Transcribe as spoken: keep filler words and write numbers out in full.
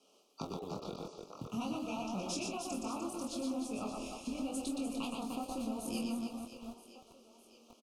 Hallo Bertolt, schön, dass du da bist und schön, dass wir auch hier in der Studio jetzt einfach vorziehen, was eben